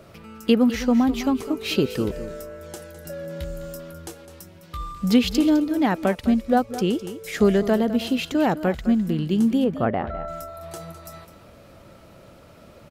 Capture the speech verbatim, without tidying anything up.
এবং সমান সংখ্যক সেতু। দৃষ্টিনন্দন অ্যাপার্টমেন্ট ব্লকটি ষোলো তলা বিশিষ্ট অ্যাপার্টমেন্ট বিল্ডিং দিয়ে গড়া।